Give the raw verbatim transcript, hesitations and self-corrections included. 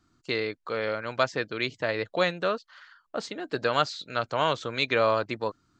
que con un pase de turista hay descuentos. O si no, te tomás, nos tomamos un micro tipo